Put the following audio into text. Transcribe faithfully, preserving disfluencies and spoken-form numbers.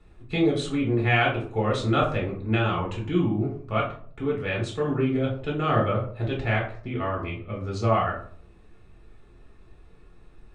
The King of Sweden had, of course, nothing now to do but to advance from Riga to Narva and attack the army of the Tsar.